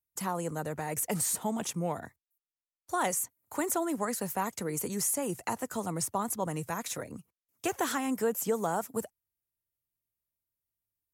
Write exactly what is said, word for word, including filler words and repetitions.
Italian leather bags, and so much more. Plus, Quince only works with factories that use safe, ethical, and responsible manufacturing. Get the high-end goods you'll love with